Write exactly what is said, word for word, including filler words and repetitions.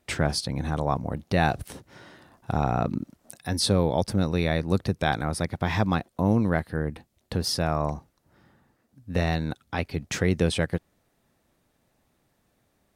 interesting and had a lot more depth. Um, and so ultimately I looked at that and I was like, if I have my own record to sell, then I could trade those records